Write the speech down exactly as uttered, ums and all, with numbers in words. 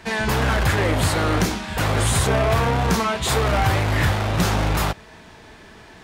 And our grapes are so much alike.